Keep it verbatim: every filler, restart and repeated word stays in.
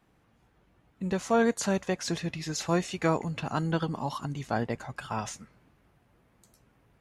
In der Folgezeit wechselte dieses häufiger unter anderem auch an die Waldecker Grafen.